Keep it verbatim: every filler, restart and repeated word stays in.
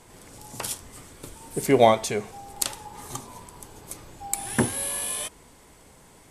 if you want to.